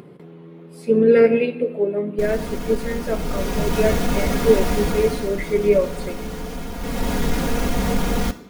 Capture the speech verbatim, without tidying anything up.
Similarly to Colombia, citizens of Cambodia tend to exercise socially outside.